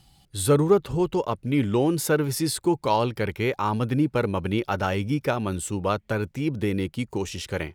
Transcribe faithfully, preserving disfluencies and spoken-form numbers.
ضرورت ہو تو اپنی لون سروسز کو کال کر کے آمدنی پر مبنی ادائیگی کا منصوبہ ترتیب دینے کی کوشش کریں۔